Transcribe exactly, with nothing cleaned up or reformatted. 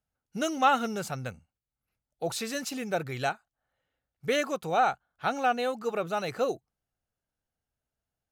नों मा होन्नो सानदों? अक्सिजेन सिलिन्डार गैला? बे गथ'आ हां लानायाव गोब्राब जानायखौ?